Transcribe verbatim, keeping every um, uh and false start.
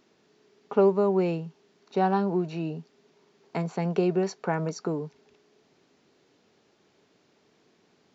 Clover Way Jalan Uji and Saint Gabriel's Primary School